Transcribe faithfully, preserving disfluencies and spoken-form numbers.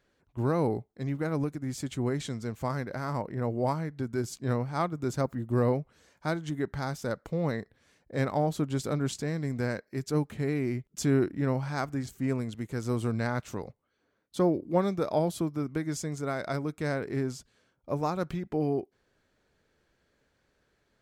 grow. And you've got to look at these situations and find out, you know, why did this, you know, how did this help you grow? How did you get past that point? And also just understanding that it's okay to, you know, have these feelings because those are natural. So one of the, also the biggest things that I, I look at is a lot of people,